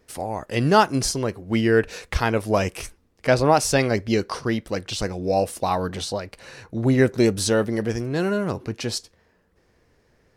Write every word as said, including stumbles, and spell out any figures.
far. And not in some like weird kind of like, guys, I'm not saying like be a creep, like just like a wallflower, just like weirdly observing everything. No, no, no, no. But just